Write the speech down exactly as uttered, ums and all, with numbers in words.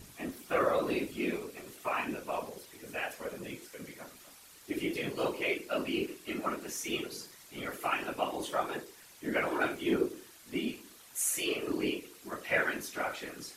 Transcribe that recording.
and thoroughly view and find the bubbles, because that's where the leak is going to be coming from. If you do locate a leak in one of the seams and you're finding the bubbles from it, you're going to want to view the seam leak repair instructions